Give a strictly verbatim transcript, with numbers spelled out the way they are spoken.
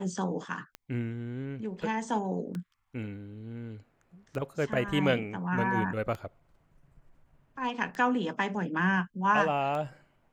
เป็นโซลค่ะอืมอยู่แค่โซลอืมแล้วเคยไปที่เมืองเมืองอื่นด้วยป่ะครับไปค่ะเกาหลีไปบ่อยมากว่า